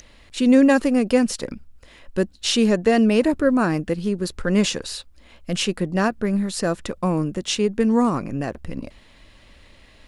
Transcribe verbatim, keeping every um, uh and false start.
She knew nothing against him, but she had then made up her mind that he was pernicious, and she could not bring herself to own that she had been wrong in that opinion.